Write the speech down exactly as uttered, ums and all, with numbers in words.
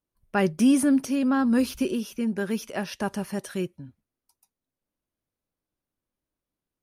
Bei diesem Thema möchte ich den Berichterstatter vertreten.